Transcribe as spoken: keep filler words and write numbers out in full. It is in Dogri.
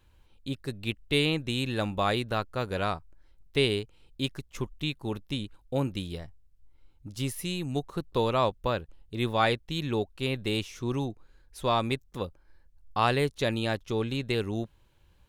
इक गिट्टें दी लंबाई दा घग्गरा ते इक छुट्टी कुर्ती होंदी ऐ, जिसी मुक्ख तौरा उप्पर रिवायती लोकें दे शुरू स्वामित्व आह्‌ले चनिया चोली दे रूप